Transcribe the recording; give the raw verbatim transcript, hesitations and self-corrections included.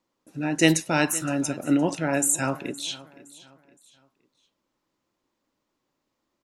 and identified signs of unauthorized salvage.